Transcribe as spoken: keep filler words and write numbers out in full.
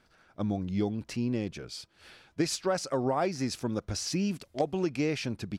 among young teenagers. This stress arises from the perceived obligation to be